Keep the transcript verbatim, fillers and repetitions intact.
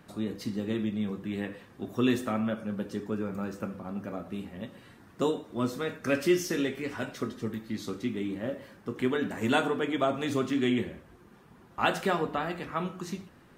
कोई अच्छी जगह भी नहीं होती है, वो खुले स्थान में अपने बच्चे को जो है ना स्तनपान कराती हैं, तो उसमें क्रचेज से लेके हर छोटी छोटी चीज सोची गई है। तो केवल ढाई लाख रुपए की बात नहीं सोची गई है। आज क्या होता है कि हम किसी